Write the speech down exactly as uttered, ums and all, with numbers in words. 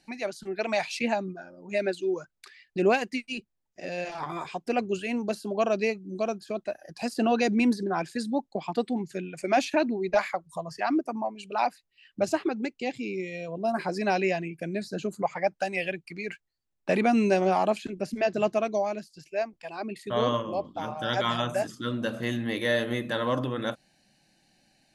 كوميديا بس من غير ما يحشيها وهي مزقوقه. دلوقتي حط لك جزئين بس مجرد ايه مجرد تحس ان هو جايب ميمز من على الفيسبوك وحاططهم في في مشهد ويضحك وخلاص. يا عم طب ما هو مش بالعافيه. بس احمد مكي يا اخي والله انا حزين عليه، يعني كان نفسي اشوف له حاجات تانية غير الكبير. تقريبا ما اعرفش انت سمعت لا تراجع ولا استسلام، كان عامل فيه دور اللي هو اه، لا بتاع تراجع على ادهم ده. استسلام ده فيلم جامد، انا برضو من